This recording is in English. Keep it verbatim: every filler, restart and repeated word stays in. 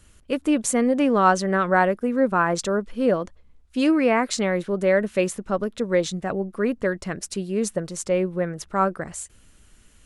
If the obscenity laws are not radically revised or repealed, few reactionaries will dare to face the public derision that will greet their attempts to use them to stay women's progress.